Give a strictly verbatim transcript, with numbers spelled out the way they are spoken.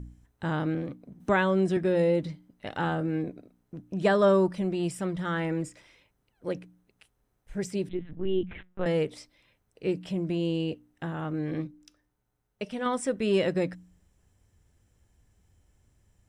Um, browns are good. Um, yellow can be sometimes like perceived as weak, but it can be, um, it can also be a good